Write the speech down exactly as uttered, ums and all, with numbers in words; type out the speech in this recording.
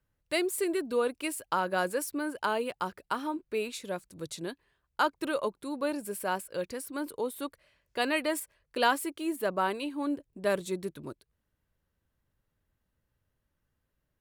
تٔمۍ سٕنٛدِ دورٕ کِس آغازس منٛز آیہِ اکھ اَہَم پیش رفت وُچھنہٕ اکتٕرہ اکتوبر زٕ ساس أٹھس منٛز اوسُکھ کنڑڑس کلاسیکی زبانہِ ہُنٛد درجہٕ دِیُتمُت۔